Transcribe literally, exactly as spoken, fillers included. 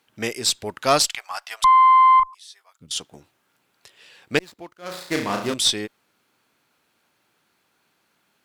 मैं इस पॉडकास्ट के माध्यम से सेवा कर सकूं। मैं इस पॉडकास्ट के माध्यम से